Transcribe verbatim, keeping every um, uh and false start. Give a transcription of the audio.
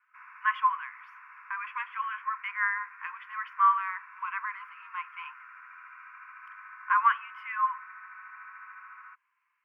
My shoulders. I wish my shoulders were bigger. I wish they were smaller. Whatever it is that you might think. I want you to